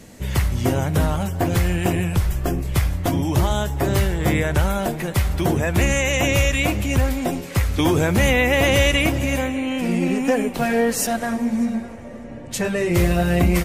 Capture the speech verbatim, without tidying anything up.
या ना कर, तू हाँ कर या ना कर, तू है मेरी किरण, तू है मेरी किरण। दर पर सनम चले आए